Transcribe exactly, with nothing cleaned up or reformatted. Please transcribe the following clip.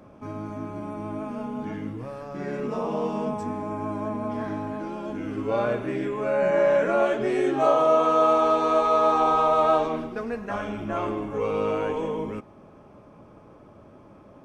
Do I be where I belong? Down the nine down road.